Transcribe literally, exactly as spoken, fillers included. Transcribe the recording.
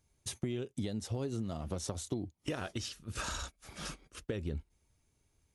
Spiel Jens Heusener, was sagst du? Ja, ich... Belgien.